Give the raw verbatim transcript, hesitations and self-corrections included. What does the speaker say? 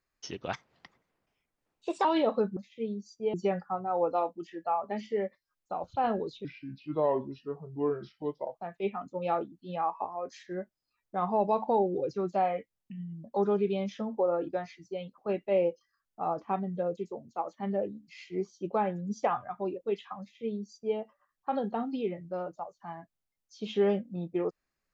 奇怪。吃宵夜会不是一些健康，那我倒不知道。但是早饭我确实知道，就是很多人说早饭非常重要，一定要好好吃。然后包括我就在嗯欧洲这边生活了一段时间，也会被呃他们的这种早餐的饮食习惯影响，然后也会尝试一些他们当地人的早餐。其实你比如